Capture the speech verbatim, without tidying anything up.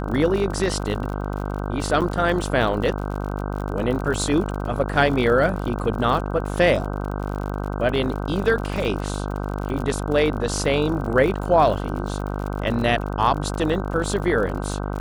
really existed, he sometimes found it. When in pursuit of a chimera, he could not but fail. But in either case, he displayed the same great qualities and that obstinate perseverance